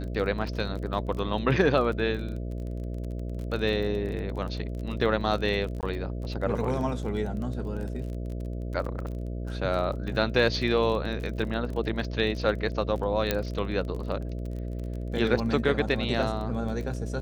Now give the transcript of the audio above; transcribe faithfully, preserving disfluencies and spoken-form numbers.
el teorema este, que no me acuerdo el nombre del... de... bueno, sí, un teorema de probabilidad. Para sacar Los la recuerdos malos se olvidan, ¿no? Se podría decir. Claro, claro. O sea, literalmente ha sido en, en terminar el trimestre y saber que está todo aprobado y ya se te olvida todo, ¿sabes? Pero y el resto creo que tenía... Matemáticas, matemáticas